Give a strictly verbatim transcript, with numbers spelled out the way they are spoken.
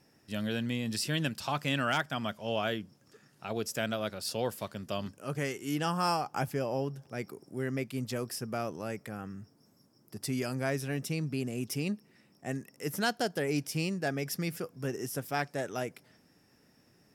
younger than me, and just hearing them talk and interact, I'm like, oh, I I would stand out like a sore fucking thumb. Okay, you know how I feel old? Like, we were making jokes about, like, um, the two young guys on our team being eighteen. And it's not that they're eighteen that makes me feel, but it's the fact that, like,